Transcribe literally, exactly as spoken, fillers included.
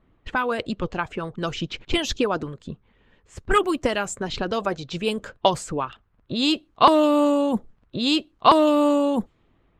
trwałe i potrafią nosić ciężkie ładunki. Spróbuj teraz naśladować dźwięk osła. I o, i o.